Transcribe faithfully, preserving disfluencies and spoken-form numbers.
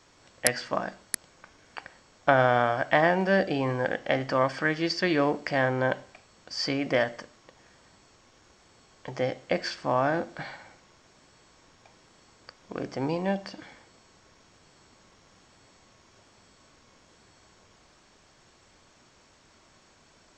X file. Uh, and in editor of register you can see that the X file, wait a minute,